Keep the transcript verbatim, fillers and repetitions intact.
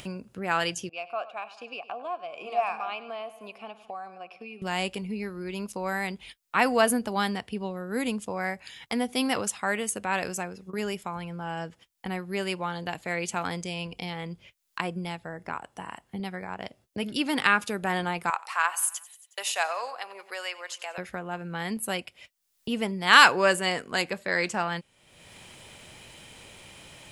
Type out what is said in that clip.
reality T V. I call it trash T V. I love it. You know, yeah. It's mindless, and you kind of form like who you like and who you're rooting for. And I wasn't the one that people were rooting for. And the thing that was hardest about it was I was really falling in love, and I really wanted that fairy tale ending, and I never got that. I never got it. Like mm-hmm. even after Ben and I got past the show and we really were together for eleven months, like even that wasn't like a fairy tale ending.